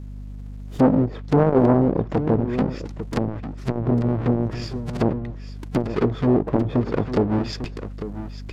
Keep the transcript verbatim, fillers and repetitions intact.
He is well aware of the benefits of removing smoke. He is also conscious of the risk.